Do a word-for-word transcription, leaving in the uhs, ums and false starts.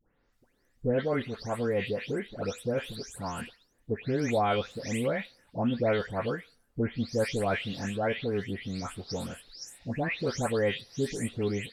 Clearbody's recovery air jet boost are the first of its kind. They're truly wireless for anywhere, on-the-go recovery, boosting circulation and radically reducing muscle soreness. And thanks to Recovery Air's super intuitive